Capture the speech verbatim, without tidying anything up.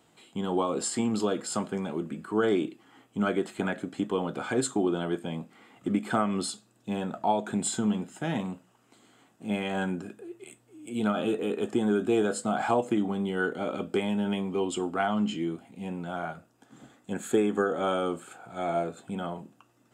you know, while it seems like something that would be great, you know, I get to connect with people I went to high school with and everything, it becomes an all-consuming thing. And, you know, at the end of the day, that's not healthy when you're uh, abandoning those around you in uh, in favor of, uh, you know,